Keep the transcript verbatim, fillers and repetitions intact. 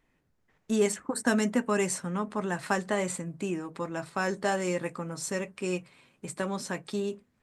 Y es justamente por eso, ¿no? Por la falta de sentido, por la falta de reconocer que estamos aquí